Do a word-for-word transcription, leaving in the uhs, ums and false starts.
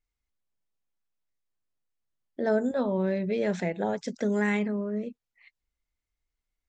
Lớn rồi, bây giờ phải lo cho tương lai thôi.